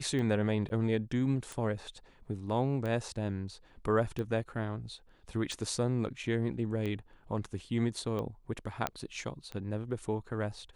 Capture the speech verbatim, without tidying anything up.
Soon there remained only a doomed forest, with long bare stems, bereft of their crowns, through which the sun luxuriantly rayed onto the humid soil which perhaps its shots had never before caressed.